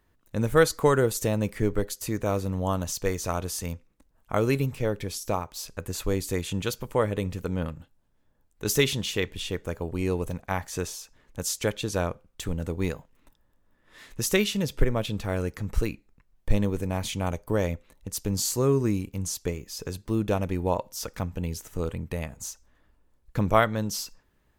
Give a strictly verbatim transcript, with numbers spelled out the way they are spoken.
In the first quarter of Stanley Kubrick's two thousand one A Space Odyssey, our leading character stops at this way station just before heading to the moon. The station's shape is shaped like a wheel with an axis that stretches out to another wheel. The station is pretty much entirely complete. Painted with an astronautic gray, it spins slowly in space as Blue Donaby Waltz accompanies the floating dance. Compartments,